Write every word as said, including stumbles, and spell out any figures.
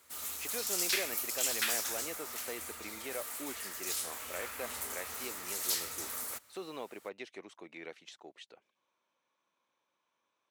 четвёртого ноября на телеканале «Моя планета» состоится премьера очень интересного проекта «Россия вне зоны сдува», созданного при поддержке Русского географического общества.